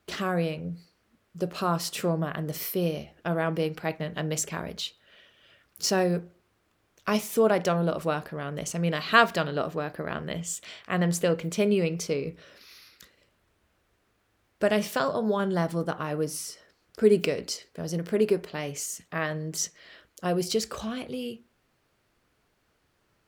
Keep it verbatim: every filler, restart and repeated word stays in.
carrying the past trauma and the fear around being pregnant and miscarriage. So I thought I'd done a lot of work around this. I mean, I have done a lot of work around this, and I'm still continuing to. But I felt on one level that I was pretty good. I was in a pretty good place, and I was just quietly